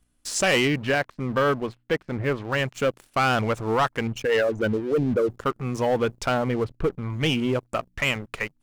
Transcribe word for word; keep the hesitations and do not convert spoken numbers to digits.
Say, Jackson Bird was fixing his ranch up fine with rocking chairs and window curtains all the time he was putting me up the pancake